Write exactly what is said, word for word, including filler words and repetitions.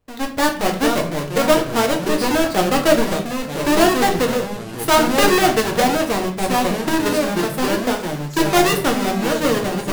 ଗୀତା ପଢ଼ିବ ଏବଂ ହରେ କୃଷ୍ଣ ଜପ କରିବ ତୁରନ୍ତ ତୁମେ ସମ୍ପୂର୍ଣ୍ଣ ବିଜ୍ଞାନ ଜାଣିପାରିବ।